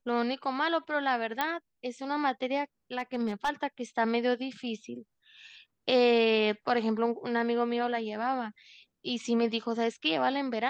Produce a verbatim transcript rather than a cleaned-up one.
Lo único malo, pero la verdad es una materia la que me falta que está medio difícil. Eh, por ejemplo, un, un amigo mío la llevaba y sí me dijo, ¿sabes qué? Llévala en verano